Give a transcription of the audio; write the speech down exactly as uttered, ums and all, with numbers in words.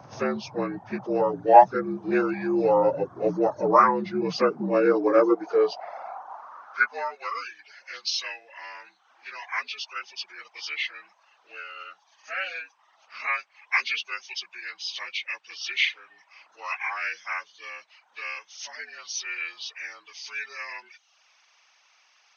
fence when people are walking near you or, or, or around you a certain way or whatever, because people are worried. And so, um, you know, I'm just grateful to be in a position where, hey, I'm just grateful to be in such a position where I have the, the finances and the freedom